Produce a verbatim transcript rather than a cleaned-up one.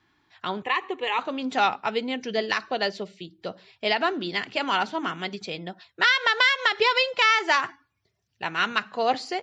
A un tratto però cominciò a venir giù dell'acqua dal soffitto e la bambina chiamò la sua mamma dicendo: «Mamma, mamma, piove in casa!» La mamma accorse